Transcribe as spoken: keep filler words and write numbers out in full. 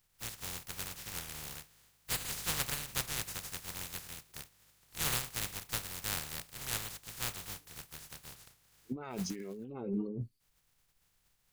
Immagino, immagino.